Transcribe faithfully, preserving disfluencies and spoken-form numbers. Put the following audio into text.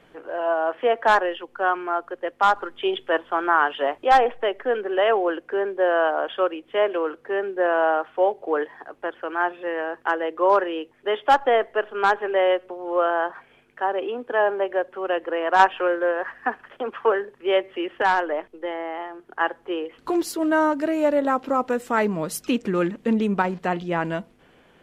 Fiecare jucăm câte patru-cinci personaje. Ea este când leul, când șorițelul, când focul, personaj alegoric. Deci toate personajele cu care intră în legătură Greierașul în timpul vieții sale de artist. Cum sună Greierele aproape faimos, titlul în limba italiană?